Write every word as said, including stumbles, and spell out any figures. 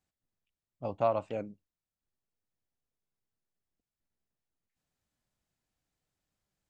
لو تعرف يعني.